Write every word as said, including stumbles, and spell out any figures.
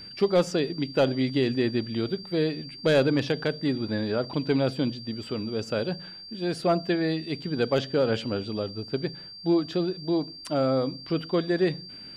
Çok az miktarda bilgi elde edebiliyorduk ve bayağı da meşakkatliydi bu deneyler. Kontaminasyon ciddi bir sorundu vesaire. İşte Svante ve ekibi de başka araştırmacılar da tabii bu bu e, protokolleri